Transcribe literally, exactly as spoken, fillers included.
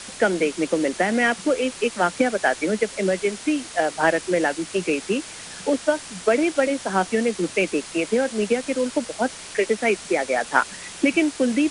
कम देखने को मिलता है। मैं आपको एक एक वाकया बताती हूँ। जब इमरजेंसी भारत में लागू की गई थी, उस वक्त बड़े बड़े सहाफियों ने घुटने टेक किए थे और मीडिया के रोल को बहुत क्रिटिसाइज किया गया था। लेकिन कुलदीप